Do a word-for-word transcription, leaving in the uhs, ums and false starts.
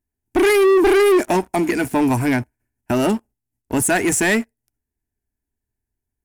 Bring, bring. Oh, I'm getting a phone call. Hang on. Hello? What's that you say?